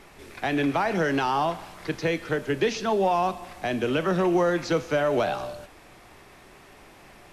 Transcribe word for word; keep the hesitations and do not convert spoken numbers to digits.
And invite her now to take her traditional walk and deliver her words of farewell.